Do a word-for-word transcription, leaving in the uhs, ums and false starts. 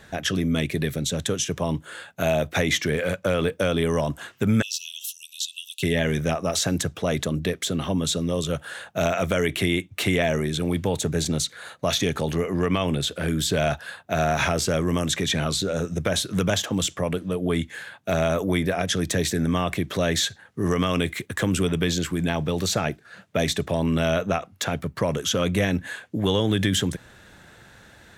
actually make a difference. I touched upon uh, pastry early, earlier on. The meze offering is another key area, that, that centre plate on dips and hummus, and those are, uh, are very key key areas. And we bought a business last year called Ramona's, who's uh, uh, has uh, Ramona's Kitchen has uh, the best the best hummus product that we uh, we'd actually tasted in the marketplace. Ramona comes with a business. We now build a site based upon uh, that type of product. So again, we'll only do something